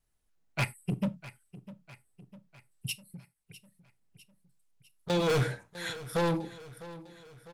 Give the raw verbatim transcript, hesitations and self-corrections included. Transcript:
คือคือ